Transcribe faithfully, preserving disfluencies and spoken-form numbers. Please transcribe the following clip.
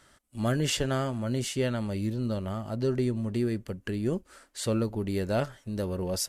மனுஷனா மனுஷியா நம்ம இருந்தோன்னா அதோடைய முடிவை பற்றியும் சொல்லக்கூடியதா இந்த ஒரு வசனம்.